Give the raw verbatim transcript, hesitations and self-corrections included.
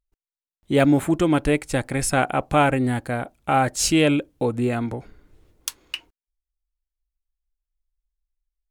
Yamo futo matek chakre saa apar nyaka achiel odhiambo.